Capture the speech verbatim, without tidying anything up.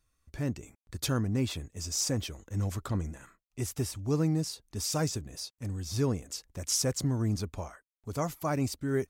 Pending, determination is essential in overcoming them. It's this willingness, decisiveness, and resilience that sets Marines apart. With our fighting spirit,